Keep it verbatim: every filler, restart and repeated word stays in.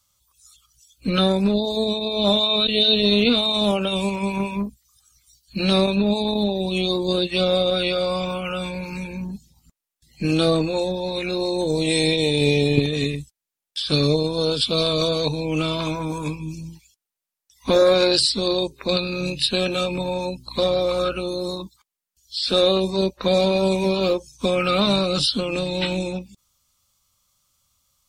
नमो आचार्याणां नमो युवजायाणां नमो लोये सवसाहुनां असो पंचनमोकारो सर्वपावपणासनो